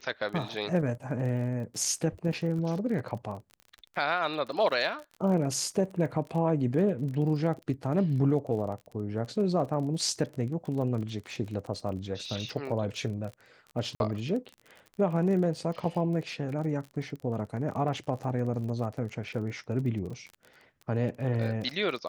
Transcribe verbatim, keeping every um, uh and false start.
takabileceğin. Ha, evet. E, steple şeyin vardır ya, kapağı. Ha, anladım, oraya. Aynen steple kapağı gibi duracak bir tane blok olarak koyacaksın. Zaten bunu steple gibi kullanılabilecek bir şekilde tasarlayacaksın. Yani çok kolay biçimde açılabilecek. Ve hani mesela kafamdaki şeyler yaklaşık olarak hani araç bataryalarında zaten üç aşağı beş yukarı biliyoruz. Hani ee, biliyoruz